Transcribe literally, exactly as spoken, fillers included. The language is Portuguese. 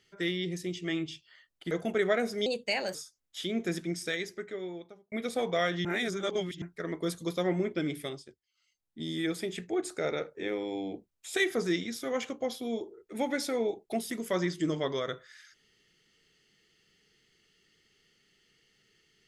contratei recentemente, que eu comprei várias mini telas, tintas e pincéis, porque eu tava com muita saudade, né, da dúvida, que era uma coisa que eu gostava muito da minha infância. E eu senti, putz, cara, eu sei fazer isso, eu acho que eu posso. Eu vou ver se eu consigo fazer isso de novo agora.